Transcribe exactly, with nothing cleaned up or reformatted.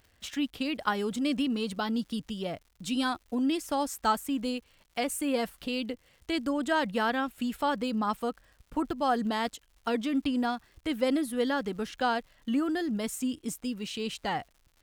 श्री खेढ आयोजनें दी मेजबानी कीती ऐ, जि'यां उन्नी सौ सतासी दे ऐस्स.ए.ऐफ्फ. खेढ ते दो ज्हार ञारां फीफा दे माफक फुटबाल मैच अर्जेंटीना ते वेनेजुएला दे बश्कार लियोनेल मेस्सी इसदी विशेशता ऐ।